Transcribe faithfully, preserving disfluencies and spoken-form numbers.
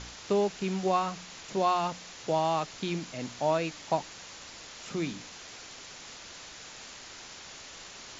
Toh Kim Hwa, Chua Phua Kim, and Ooi Kok Chuen.